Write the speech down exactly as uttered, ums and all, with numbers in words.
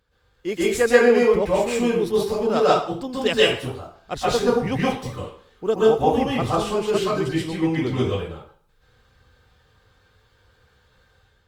এই চ্যানেলে টকশোর উপস্থাপকরা অত্যন্ত একচোখা আর সেটা খুব বিরক্তিকর। ওরা কখনোই ভাস্কর্যের সাথে দৃষ্টিভঙ্গি তুলে ধরে না।